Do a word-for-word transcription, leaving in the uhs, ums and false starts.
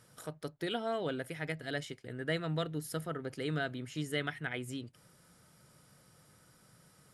خططت لها ولا في حاجات قلشت؟ لان دايما برضو السفر بتلاقيه ما بيمشيش زي ما احنا عايزين.